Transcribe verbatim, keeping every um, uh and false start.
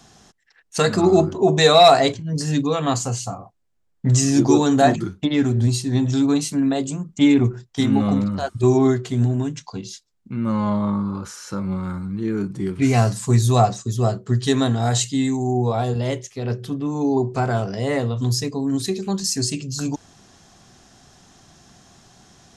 Só que o, o, Ah, o B O é que não desligou a nossa sala. Desligou o desligou andar tudo. inteiro do ensino, desligou o ensino médio inteiro. Queimou Não. computador, queimou um monte de coisa. Nossa, mano. Meu Criado, Deus. foi zoado, foi zoado. Porque, mano, eu acho que o, a elétrica era tudo paralela, não sei como, não sei o que aconteceu. Eu sei que desligou